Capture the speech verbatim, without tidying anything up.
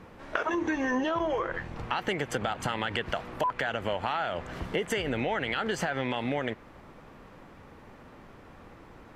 I've been being nowhere. I think it's about time I get the fuck out of Ohio. It's eight in the morning. I'm just having my morning